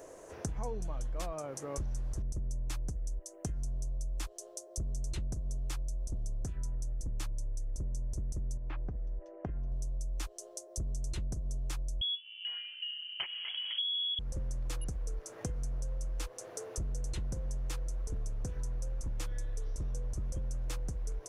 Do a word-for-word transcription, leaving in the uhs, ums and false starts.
Oh my God, bro.